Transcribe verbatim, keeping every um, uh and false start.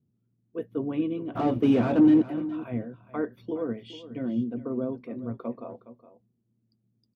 With the waning of the Ottoman Empire, art flourished during the Baroque and Rococo.